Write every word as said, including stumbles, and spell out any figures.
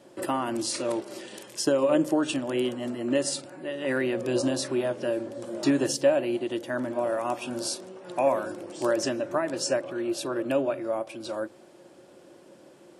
cons. So, so unfortunately, in, in this area of business, we have to do the study to determine what our options are, whereas in the private sector, you sort of know what your options are.